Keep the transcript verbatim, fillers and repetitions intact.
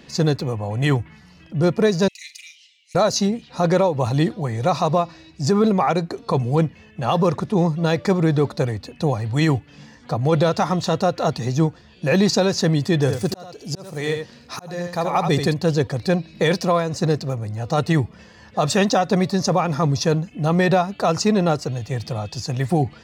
ስነጥበባው ነው በፕሬዝዳንት ራሲ ሀገራው ባህሊ ወይ ረሃባ ዝብል ማዕርግ ከምውን ናበርክቱ ናይ ክብሪ ዶክተሬት ተዋሂቡዩ ካብ ሞዳታ ሓምሳታት ኣትሒዙ ልዕሊ ሰለስተ ሚእቲ ደርፍታት ዘፍርየ ሓደ ካብ ዓበይትን ተዘከርትን ኤርትራውያን ስነጥበበኛታት እዩ ኣብ ሸንቻ ተሰብዓን ሓሙሽተን ናብ ሜዳ ቃልሲን ናጽነት ኤርትራ ተሰሊፉ